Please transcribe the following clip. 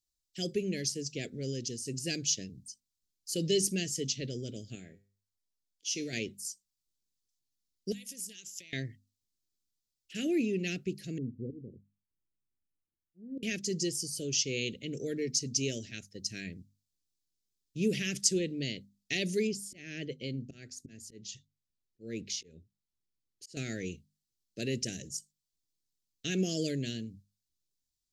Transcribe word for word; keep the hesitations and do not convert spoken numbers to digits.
helping nurses get religious exemptions. So this message hit a little hard. She writes, "Life is not fair. How are you not becoming greater? I have to disassociate in order to deal half the time. You have to admit, every sad inbox message breaks you. Sorry, but it does. I'm all or none.